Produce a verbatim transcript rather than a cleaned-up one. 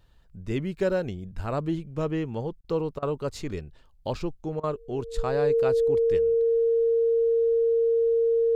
দেবিকা রানী ধারাবাহিকভাবে মহত্তর তারকা ছিলেন, অশোক কুমার ওঁর ছায়ায় কাজ করতেন।